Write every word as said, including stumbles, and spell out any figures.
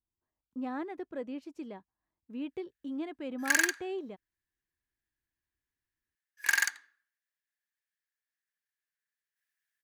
ഞാനത് പ്രതീക്ഷിച്ചില്ല. വീട്ടിൽ ഇങ്ങനെ പെരുമാറിയിട്ടേയില്ല.